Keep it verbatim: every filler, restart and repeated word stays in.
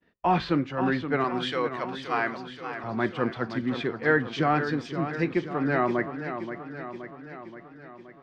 Awesome drummer. He's been on the show a couple times. Uh, my Drum Talk T V show. Eric Johnson. Take it from there. I'm like,